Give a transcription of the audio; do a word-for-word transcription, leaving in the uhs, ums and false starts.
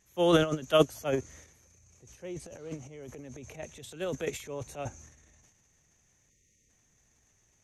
falling on the dogs, so the trees that are in here are going to be kept just a little bit shorter.